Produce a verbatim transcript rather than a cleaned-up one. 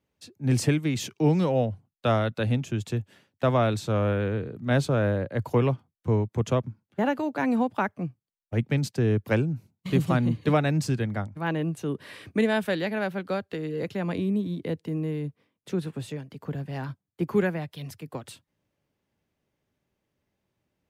Niels Helvegs unge år, der, der hentydes til, der var altså øh, masser af, af krøller på, på toppen. Ja, der er god gang i hårpragten. Og ikke mindst øh, brillen. Det, er fra en, det var en anden tid dengang. Det var en anden tid. Men i hvert fald, jeg kan da i hvert fald godt øh, erklære mig enig i, at en øh, tur til frisøren, det kunne da være, det kunne da være ganske godt.